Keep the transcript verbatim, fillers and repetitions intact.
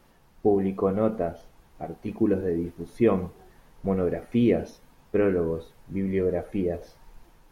Publicó notas, artículos de difusión, monografías, prólogos, bibliografías.